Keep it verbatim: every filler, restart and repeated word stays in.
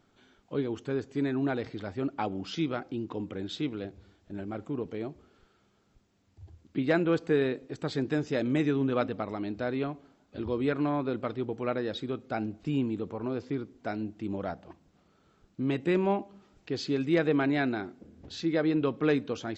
Oiga, ustedes tienen una legislación abusiva, incomprensible en el marco europeo. Pillando este, esta sentencia en medio de un debate parlamentario, el Gobierno del Partido Popular haya sido tan tímido, por no decir tan timorato. Me temo que si el día de mañana sigue habiendo pleitos